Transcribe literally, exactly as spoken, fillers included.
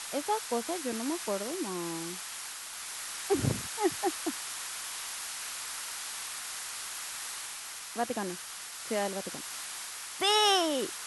Esa cosa yo no me acuerdo más. Vaticano. Ciudad del Vaticano. ¡Sí!